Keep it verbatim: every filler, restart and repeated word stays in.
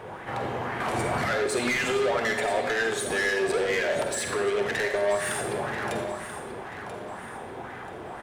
Alright, so usually on your calipers there's a uh, spring and takeoff.